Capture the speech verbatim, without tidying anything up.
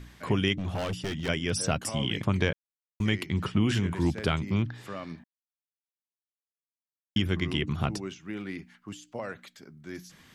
Kollegen Jorge Jair Saty von der Economic Inclusion Group danken, die gegeben hat.